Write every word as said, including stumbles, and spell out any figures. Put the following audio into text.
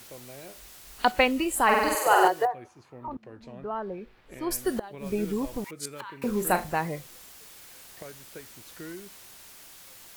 ਅਪੈਂਡੀਸਾਈਟਿਸ ਵਾਲਾ ਦਰਦ ਦੁਆਲੇ ਸੁਸਤ ਦਰਦ ਦੇ ਰੂਪ ਵਿੱਚ ਹੋ ਸਕਦਾ ਹੈ।